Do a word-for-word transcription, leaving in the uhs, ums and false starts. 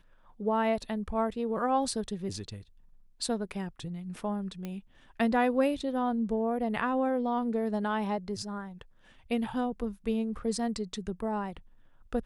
Wyatt and party were also to visit it, so the captain informed me, and I waited on board an hour longer than I had designed, in hope of being presented to the bride, but